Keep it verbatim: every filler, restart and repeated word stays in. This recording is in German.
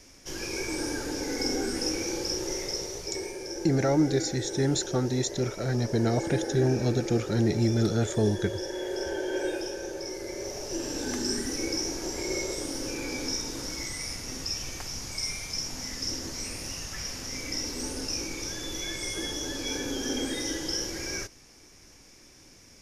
Im Rahmen des Systems kann dies durch eine Benachrichtigung oder durch eine E-Mail erfolgen.